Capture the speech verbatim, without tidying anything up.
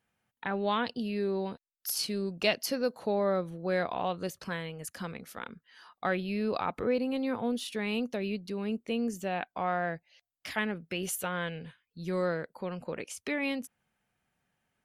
I want you to get to the core of where all of this planning is coming from. Are you operating in your own strength? Are you doing things that are kind of based on your quote unquote experience?